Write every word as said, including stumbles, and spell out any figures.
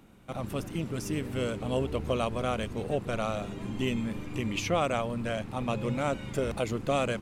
Am fost inclusiv, am avut o colaborare cu opera din Timișoara, unde am adunat ajutoare